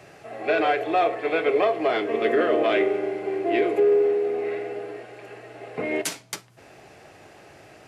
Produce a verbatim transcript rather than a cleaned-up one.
Then I'd love to live in Loveland with a girl like you.